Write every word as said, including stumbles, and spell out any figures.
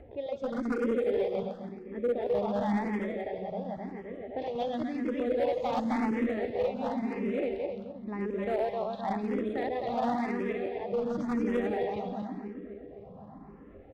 അത്